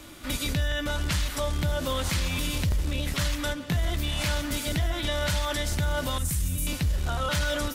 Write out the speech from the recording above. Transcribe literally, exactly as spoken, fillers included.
میگی به من میخوام نباشی، میخوای من بمیرم دیگه نگرانش نباشی. هر روز